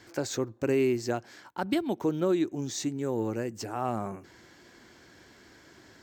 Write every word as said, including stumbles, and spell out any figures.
sta sorpresa. Abbiamo con noi un signore già